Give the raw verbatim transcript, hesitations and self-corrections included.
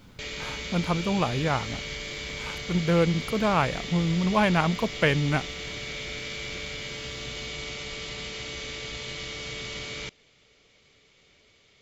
มันทำต้องหลายอย่างอ่ะมันเดินก็ได้อ่ะมึงมันว่ายน้ำก็เป็นอ่ะ